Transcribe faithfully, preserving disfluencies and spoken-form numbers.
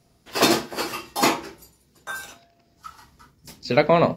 ସେଟା କ'ଣ?